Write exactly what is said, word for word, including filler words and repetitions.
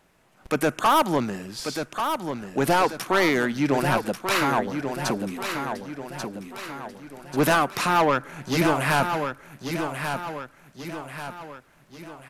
But the problem is, but the problem is, without prayer, you don't have the power to wield. Without power, you don't have, you don't have, you don't have, you don't have.